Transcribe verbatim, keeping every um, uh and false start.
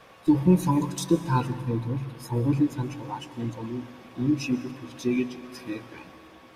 Зөвхөн сонгогчдод таалагдахын тулд сонгуулийн санал хугаалтын замыг ийм шийдвэрт хүрчээ гэж үзэхээр байна.